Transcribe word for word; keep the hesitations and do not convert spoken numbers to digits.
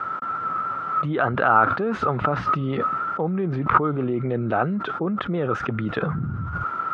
Die Antarktis umfasst die um den Südpol gelegenen Land- und Meeresgebiete.